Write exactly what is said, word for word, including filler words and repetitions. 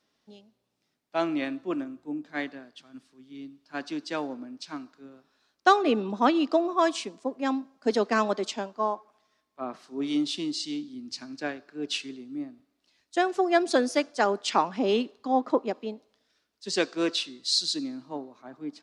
當年不能公開的傳福音，他就教我們唱歌。當年唔可以公開傳福音，佢就教我哋唱歌。把福音訊息隱藏在歌曲裡面，將福音信息就藏喺歌曲入邊。這些歌曲四十年後我還會唱。